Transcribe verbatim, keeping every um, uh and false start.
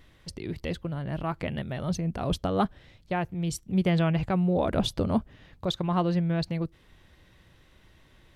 yhteiskunnallinen rakenne meillä on siinä taustalla ja että mis, miten se on ehkä muodostunut, koska mä halusin myös niinku